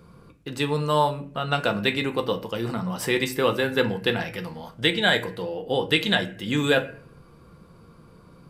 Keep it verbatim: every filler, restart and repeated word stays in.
自分のなんかのできることとかいうふうなのは整理しては全然持ってないけども、できないことをできないって言うや